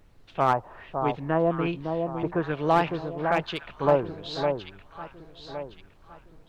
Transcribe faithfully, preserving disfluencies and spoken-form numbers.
Strife with Naomi because of life's tragic blows.